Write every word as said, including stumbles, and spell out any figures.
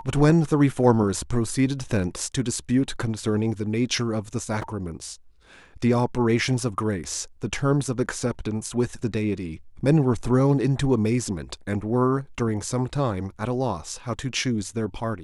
But when the reformers proceeded thence to dispute concerning the nature of the sacraments, the operations of grace, the terms of acceptance with the deity, men were thrown into amazement and were, during some time, at a loss how to choose their party.